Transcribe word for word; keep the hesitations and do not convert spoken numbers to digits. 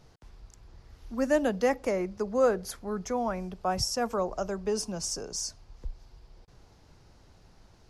Within a decade, the woods were joined by several other businesses.